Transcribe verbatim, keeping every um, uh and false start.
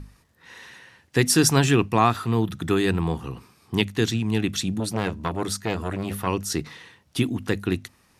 Teď se snažil pláchnout, kdo jen mohl. Někteří měli příbuzné v bavorské Horní Falci, ti utekli k